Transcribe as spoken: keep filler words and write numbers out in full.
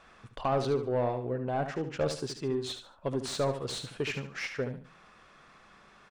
of positive law where natural justice is of itself a sufficient restraint.